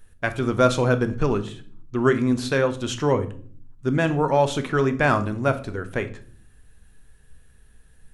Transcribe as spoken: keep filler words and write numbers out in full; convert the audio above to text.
After the vessel had been pillaged, the rigging and sails destroyed, the men were all securely bound and left to their fate.